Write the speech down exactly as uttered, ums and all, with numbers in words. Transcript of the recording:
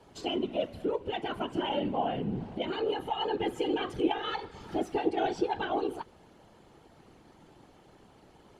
ständige Flugblätter verteilen wollen. Wir haben hier vorne ein bisschen Material, das könnt ihr euch hier bei uns